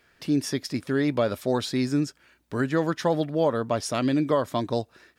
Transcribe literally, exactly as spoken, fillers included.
eighteen sixty-three by the Four Seasons, Bridge Over Troubled Water by Simon and Garfunkel,